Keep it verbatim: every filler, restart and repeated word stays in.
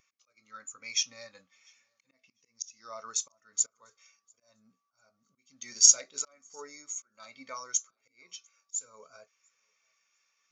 plugging your information in and connecting things to your autoresponder and so forth, then um, we can do the site design for you for ninety dollars per page. So uh,